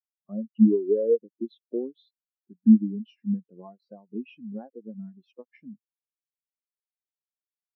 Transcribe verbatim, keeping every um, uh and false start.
Aren't you aware that this force would be the instrument of our salvation rather than our destruction?